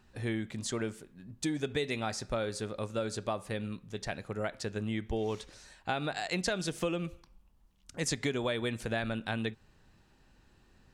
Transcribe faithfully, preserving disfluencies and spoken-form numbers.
who can sort of do the bidding, I suppose, of, of those above him, the technical director, the new board. Um, in terms of Fulham, it's a good away win for them, and, and a